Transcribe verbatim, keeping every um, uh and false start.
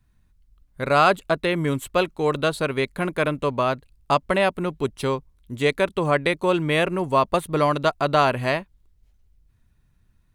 ਰਾਜ ਅਤੇ municipal code ਦਾ ਸਰਵੇਖਣ ਕਰਨ ਤੋਂ ਬਾਅਦ ਆਪਣੇ ਆਪ ਨੂੰ ਪੁੱਛੋ ਜੇਕਰ ਤੁਹਾਡੇ ਕੋਲ ਮੇਅਰ ਨੂੰ ਵਾਪਸ ਬੁਲਾਉਣ ਦਾ ਅਧਾਰ ਹੈ।